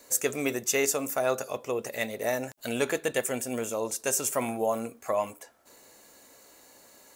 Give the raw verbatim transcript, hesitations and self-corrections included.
It's given me the JSON file to upload to N eight N, and look at the difference in results. This is from one prompt.